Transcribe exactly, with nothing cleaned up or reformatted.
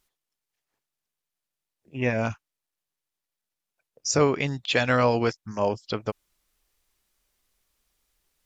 Yeah. So in general, with most of the